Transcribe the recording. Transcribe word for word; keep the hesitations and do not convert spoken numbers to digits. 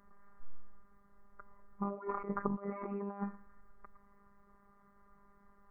Мультик балерина.